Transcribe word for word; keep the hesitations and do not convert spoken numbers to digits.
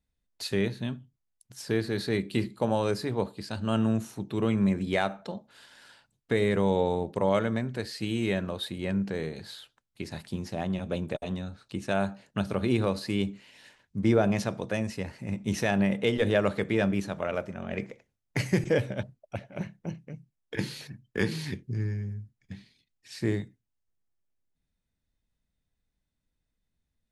Sí, sí. Sí, sí, sí. Qui- Como decís vos, quizás no en un futuro inmediato, pero probablemente sí en los siguientes, quizás quince años, veinte años, quizás nuestros hijos sí vivan esa potencia y sean eh, ellos ya los que pidan visa para Latinoamérica. Eh, Sí,